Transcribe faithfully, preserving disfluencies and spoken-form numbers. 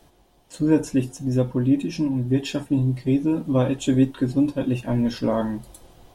Zusätzlich zu dieser politischen und wirtschaftlichen Krise war Ecevit gesundheitlich angeschlagen.